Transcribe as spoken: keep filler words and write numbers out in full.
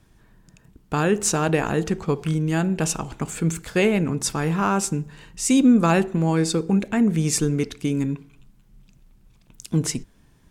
Bald sah der alte Korbinian, dass auch noch fünf Krähen und zwei Hasen, sieben Waldmäuse und ein Wiesel mitgingen. Und sie